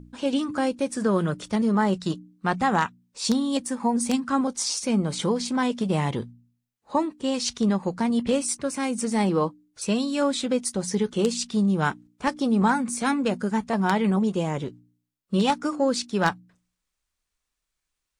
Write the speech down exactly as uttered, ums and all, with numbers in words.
辺臨海鉄道の北沼駅、または信越本線貨物支線の小島駅である。本形式の他にペーストサイズ材を専用種別とする形式には多岐に満さんびゃく型があるのみである。二役方式は